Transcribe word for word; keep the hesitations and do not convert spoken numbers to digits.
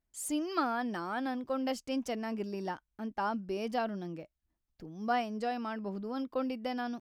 Cinema ನಾನ್ ಅನ್ಕೊಂಡಷ್ಟೇನ್ ಚೆನ್ನಾಗಿರ್ಲಿಲ್ಲ ಅಂತ ಬೇಜಾರು ನಂಗೆ. ತುಂಬಾ ಎಂಜಾಯ್ ಮಾಡ್ಬಹುದು ಅನ್ಕೊಂಡಿದ್ದೆ ನಾನು.